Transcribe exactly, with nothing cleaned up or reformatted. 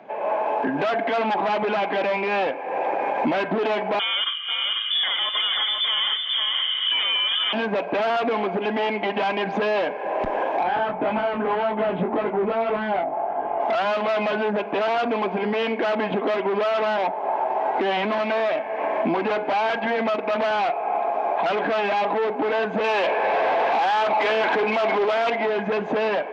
डट कर मुकाबला करेंगे। मैं फिर एक बार इत्तेहाद मुस्लिमीन की जानिब से आप तमाम लोगों का शुक्रगुजार हूँ और मैं मजलिस इत्तेहाद मुस्लिमीन का भी शुक्रगुजार हूँ कि इन्होंने मुझे पांचवी मरतबा हल्का याकूतपुरे से आपके खिदमत गुजार की हैसियत से